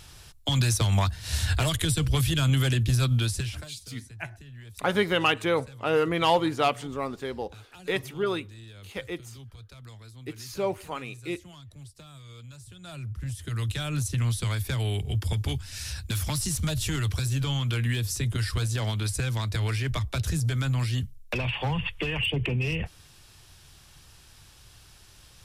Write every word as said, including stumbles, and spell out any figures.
en décembre. Alors que se profile un nouvel épisode de sécheresse cet été, l'U F C... I think they might do. I mean, all these options are on the table. It's really... It's, it's so funny. It... Un constat national plus que local, si l'on se réfère aux, aux propos de Francis Mathieu, le président de l'U F C Que Choisir en Deux-Sèvres, interrogé par Patrice Bémanangi. La France perd chaque année